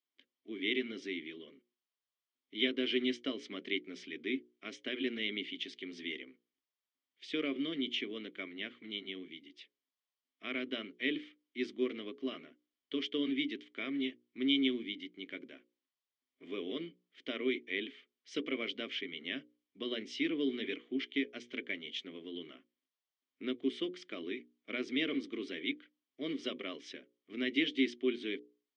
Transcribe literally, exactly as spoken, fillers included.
— уверенно заявил он. Я даже не стал смотреть на следы, оставленные мифическим зверем. Все равно ничего на камнях мне не увидеть. Арадан — эльф из горного клана. То, что он видит в камне, мне не увидеть никогда. Веон, второй эльф, сопровождавший меня, балансировал на верхушке остроконечного валуна. На кусок скалы, размером с грузовик, он взобрался, в надежде, используя